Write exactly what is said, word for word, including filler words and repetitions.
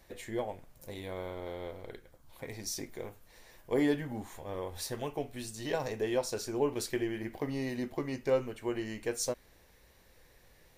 voiture. Et, euh, et c'est comme... Ouais, il a du goût, euh, c'est le moins qu'on puisse dire. Et d'ailleurs, c'est assez drôle parce que les, les premiers, les premiers tomes, tu vois, les quatre cinq